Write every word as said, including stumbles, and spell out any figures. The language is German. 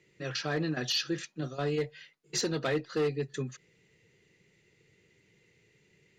erscheinen als Schriftenreihe Essener Beiträge zum